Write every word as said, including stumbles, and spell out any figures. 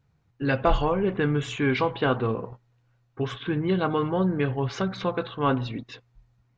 La parole est à Monsieur Jean-Pierre Door, pour soutenir l'amendement numéro cinq cent quatre-vingt-dix-huit.